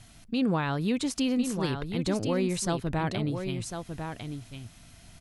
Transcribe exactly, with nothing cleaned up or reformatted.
Meanwhile, you just eat and Meanwhile, sleep and don't worry yourself about anything. Don't worry yourself about anything.